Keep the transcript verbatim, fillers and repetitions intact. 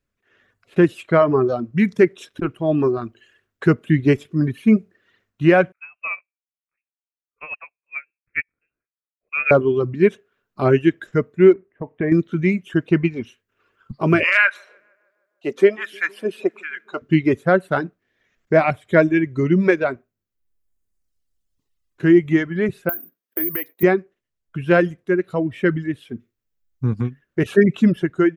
ses çıkarmadan, bir tek çıtırtı olmadan köprüyü geçmelisin. Diğer olabilir. Ayrıca köprü çok dayanıklı değil, çökebilir. Ama eğer yeterince sessiz şekilde köprüyü geçersen ve askerleri görünmeden köye girebilirsen seni bekleyen güzelliklere kavuşabilirsin. Hı hı. Ve seni kimse köyde